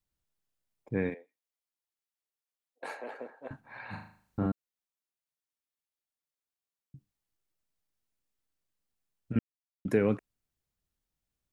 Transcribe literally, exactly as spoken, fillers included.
对。嗯。嗯，对，我